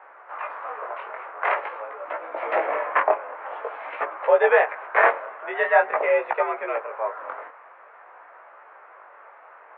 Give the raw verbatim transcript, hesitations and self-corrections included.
K D B. Vigilante che giochiamo anche noi per poco.